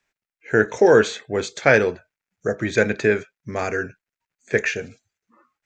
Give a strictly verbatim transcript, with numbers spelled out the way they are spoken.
Her course was titled Representative Modern Fiction.